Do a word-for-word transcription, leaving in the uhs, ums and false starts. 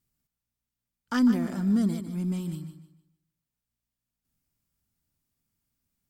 Under a minute remaining.